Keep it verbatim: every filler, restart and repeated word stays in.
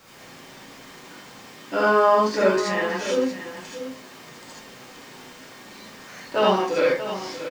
Uh, let's go ten, actually. That'll have to.